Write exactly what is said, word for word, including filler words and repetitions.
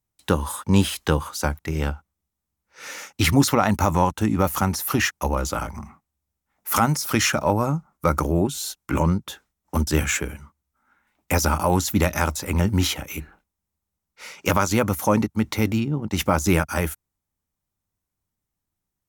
Doch, nicht doch, sagte er. Ich muss wohl ein paar Worte über Franz Frischauer sagen. Franz Frischauer war groß, blond und sehr schön. Er sah aus wie der Erzengel Michael. Er war sehr befreundet mit Teddy und ich war sehr eifrig.